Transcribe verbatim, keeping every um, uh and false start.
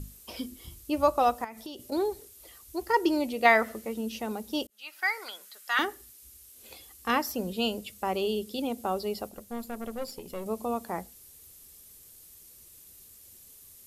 E vou colocar aqui um, um cabinho de garfo, que a gente chama aqui de fermento, tá? Assim, gente, parei aqui, né? Pausei só pra mostrar pra vocês. Aí, eu vou colocar